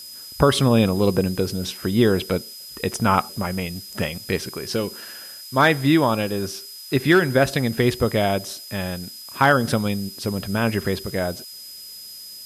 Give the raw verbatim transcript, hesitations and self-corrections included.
personally and a little bit in business for years, but it's not my main thing, basically. So my view on it is, if you're investing in Facebook ads and hiring someone someone to manage your Facebook ads,